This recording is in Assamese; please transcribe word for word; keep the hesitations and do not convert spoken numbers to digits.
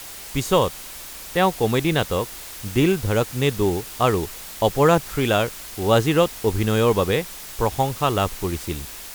পিছত তেওঁ কমেডী নাটক দিল ধড়কনে দো আৰু অপৰাধ থ্ৰিলাৰ ৱাজিৰত অভিনয়ৰ বাবে প্ৰশংসা লাভ কৰিছিল।